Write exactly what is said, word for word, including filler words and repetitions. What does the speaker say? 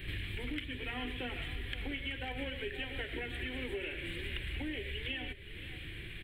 Вы будете, потому что мы недовольны тем, как прошли выборы. Мы имеем...